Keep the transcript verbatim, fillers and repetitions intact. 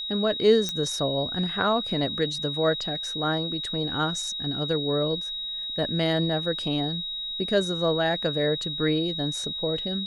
And what is the soul, and how can it bridge the vortex lying between us and other worlds that man never can, because of the lack of air to breathe and support him?